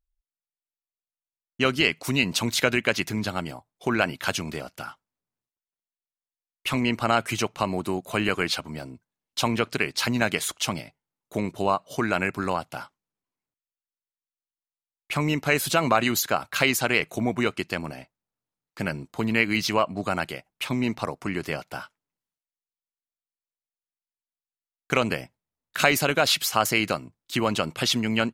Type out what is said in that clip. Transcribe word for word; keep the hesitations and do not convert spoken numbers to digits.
여기에 군인 정치가들까지 등장하며 혼란이 가중되었다. 평민파나 귀족파 모두 권력을 잡으면 정적들을 잔인하게 숙청해 공포와 혼란을 불러왔다. 평민파의 수장 마리우스가 카이사르의 고모부였기 때문에 그는 본인의 의지와 무관하게 평민파로 분류되었다. 그런데 카이사르가 십사 세이던 기원전 팔십육 년